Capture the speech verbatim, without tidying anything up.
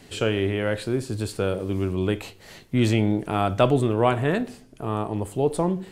I'll show you here actually, this is just a, a little bit of a lick using uh, doubles in the right hand uh, on the floor tom